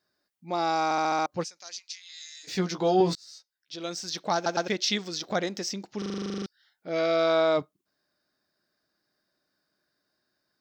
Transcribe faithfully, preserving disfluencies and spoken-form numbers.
uma porcentagem de field goals, de lances de quadrado efetivos de quarenta e cinco por cento. Uh,